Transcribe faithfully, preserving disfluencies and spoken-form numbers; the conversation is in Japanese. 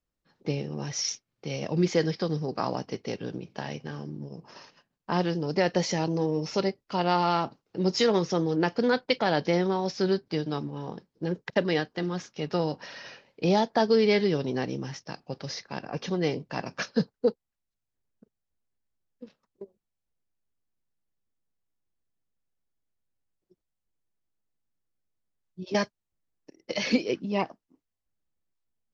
電話して、お店の人の方が慌ててるみたいなのもあるので、私、あの、それから、もちろん、その、亡くなってから電話をするっていうのはもう何回もやってますけど、エアタグ入れるようになりました。今年から、去年からか。いや、いや、